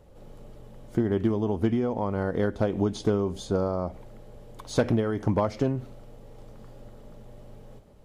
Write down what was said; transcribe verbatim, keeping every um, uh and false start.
Figured I'd do a little video on our airtight wood stove's uh, secondary combustion.